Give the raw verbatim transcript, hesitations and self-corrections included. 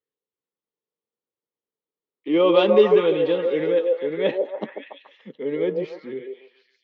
Yo ben de izlemedim canım. Önüme önüme önüme düştü.